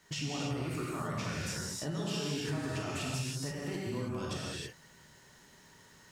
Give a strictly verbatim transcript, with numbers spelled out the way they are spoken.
You want to pay for car insurance, and they'll show you coverage options that fit your budget.